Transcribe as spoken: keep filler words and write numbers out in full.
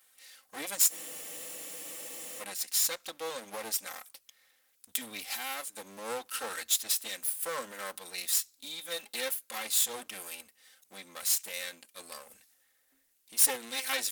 or even what is acceptable and what is not? Do we have the moral courage to stand firm in our beliefs, even if by so doing we must stand alone? He said in Lehi's